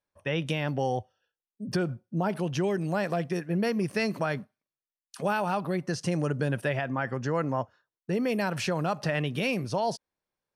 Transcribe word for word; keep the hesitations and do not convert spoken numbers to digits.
They gamble to Michael Jordan length. Like it, it made me think like, wow, how great this team would have been if they had Michael Jordan. Well, they may not have shown up to any games also.